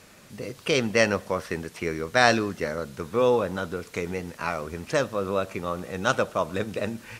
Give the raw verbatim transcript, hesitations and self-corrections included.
It came then, of course, in the theory of value. Gerard Devereux and others came in. Arrow himself was working on another problem then,